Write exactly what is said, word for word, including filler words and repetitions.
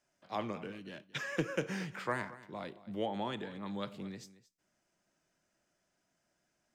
I'm not doing it. Crap, like, what am I doing? I'm working this